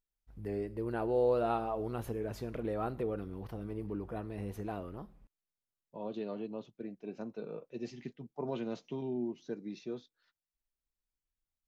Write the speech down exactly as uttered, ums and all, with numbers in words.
de, de una boda o una celebración relevante, bueno, me gusta también involucrarme desde ese lado, ¿no? Oye, oye, no, súper interesante. Es decir, que tú promocionas tus servicios